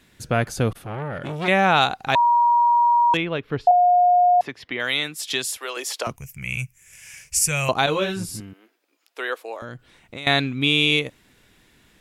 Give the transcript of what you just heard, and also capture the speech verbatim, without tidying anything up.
back so far. Yeah, I like for experience just really stuck with me. So I was mm-hmm. three or four, and me